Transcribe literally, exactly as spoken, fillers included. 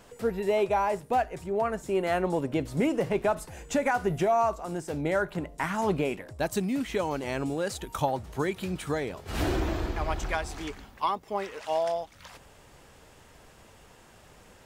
for today, guys, but if you want to see an animal that gives me the hiccups, check out the jaws on this American alligator. That's a new show on Animalist called Breaking Trail. I want you guys to be on point at all